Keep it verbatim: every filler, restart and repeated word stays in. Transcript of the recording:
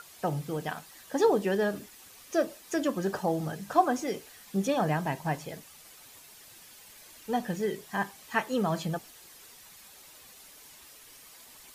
动作这样。可是我觉得这这就不是抠门，抠门是你今天有两百块钱，那可是他他一毛钱都